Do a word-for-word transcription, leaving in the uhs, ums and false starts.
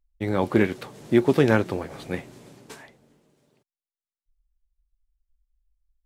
入が遅れるということになると思いますね。